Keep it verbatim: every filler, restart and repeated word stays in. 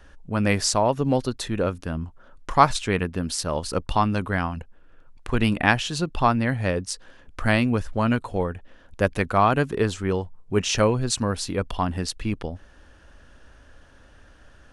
when they saw the multitude of them, prostrated themselves upon the ground, putting ashes upon their heads, praying with one accord, that the God of Israel would show his mercy upon his people.